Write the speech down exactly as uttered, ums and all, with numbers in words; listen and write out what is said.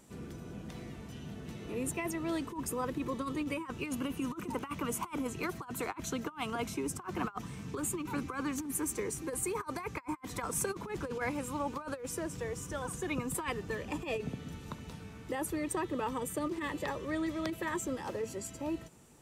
And these guys are really cool because a lot of people don't think they have ears, but if you look at the back of his head, his ear flaps are actually going, like she was talking about, listening for the brothers and sisters. But see how that guy hatched out so quickly where his little brother or sister is still sitting inside of their egg. That's what we were talking about, how some hatch out really, really fast and others just take